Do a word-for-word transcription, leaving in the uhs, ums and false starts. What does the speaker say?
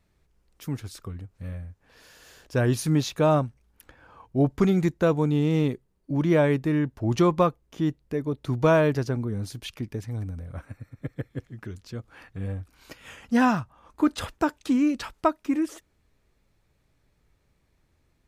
춤을 췄을걸요. 예. 자, 이수미 씨가 오프닝 듣다 보니 우리 아이들 보조바퀴 떼고 두발 자전거 연습시킬 때 생각나네요. 그렇죠. 예. 야, 그 첫 바퀴, 첫 바퀴를